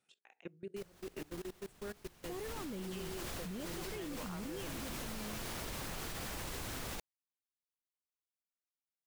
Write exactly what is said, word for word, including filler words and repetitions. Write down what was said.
I really hope we implement this work because